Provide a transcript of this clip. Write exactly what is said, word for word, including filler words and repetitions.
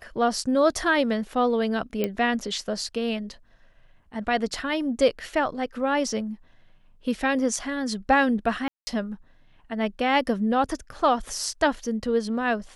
lost no time in following up the advantage thus gained, and by the time Dick felt like rising, he found his hands bound behind him, and a gag of knotted cloth stuffed into his mouth.